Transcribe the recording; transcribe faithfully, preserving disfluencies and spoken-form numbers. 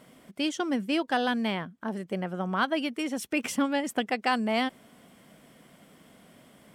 Τήσω με δύο καλά νέα αυτή την εβδομάδα, γιατί σας πήξαμε στα κακά νέα.